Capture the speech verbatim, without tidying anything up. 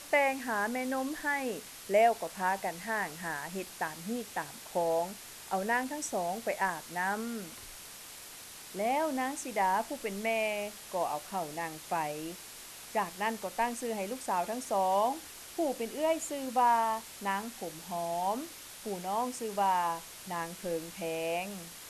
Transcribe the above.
แป้งหาแม่นมให้แล้วก็พากันห่างหาเฮ็ดตามฮีดตามของเอานางทั้งสองไปอาบน้ำแล้วนางสีดาผู้เป็นแม่ก็เอาเข้านางไฟจากนั้นก็ตั้งชื่อให้ลูกสาวทั้งสองผู้เป็นเอื้อยชื่อว่านางผมหอมผู้น้องชื่อว่านางเพิงแพง